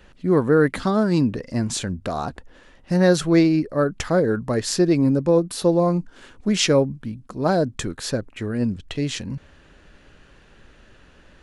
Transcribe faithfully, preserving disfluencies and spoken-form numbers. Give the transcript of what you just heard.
"You are very kind," answered Dot, "and as we are tired by sitting in the boat so long, we shall be glad to accept your invitation."